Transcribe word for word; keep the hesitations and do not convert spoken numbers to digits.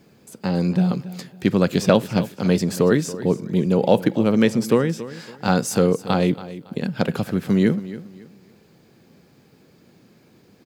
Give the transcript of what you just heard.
And um, people like yourself have amazing stories, or you know of people who have amazing stories. Uh, so I yeah, had a coffee from you.